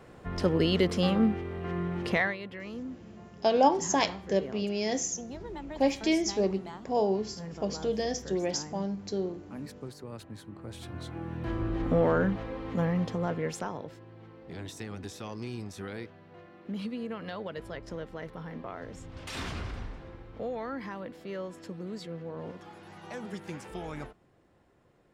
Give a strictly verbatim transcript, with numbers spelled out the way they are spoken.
to lead a team, carry a dream. Alongside the premiers, questions will be posed for students to respond to. Aren't you supposed to ask me some questions? Or learn to love yourself. You understand what this all means, right? Maybe you don't know what it's like to live life behind bars. Or how it feels to lose your world. Everything's falling apart.